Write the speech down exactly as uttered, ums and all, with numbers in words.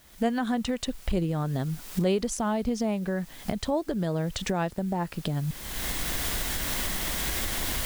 Then the hunter took pity on them, laid aside his anger, and told the miller to drive them back again.